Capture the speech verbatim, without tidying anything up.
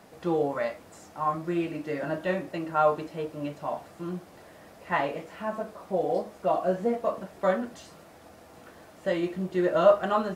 adore it. I really do, and I don't think I will be taking it off. Okay, it has of course got a zip up the front, so you can do it up, and on the